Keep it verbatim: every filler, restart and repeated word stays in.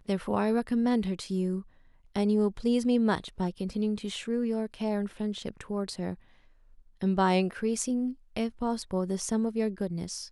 Therefore I recommend her to you, and you will please me much by continuing to shew your care and friendship towards her, and by increasing, if possible, the sum of your goodness.